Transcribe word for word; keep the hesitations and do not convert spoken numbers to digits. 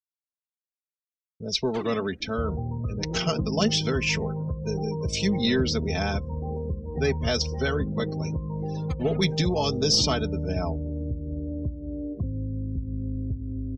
That's where we're going to return. And the, the life's very short. The, the, the few years that we have, they pass very quickly. What we do on this side of the veil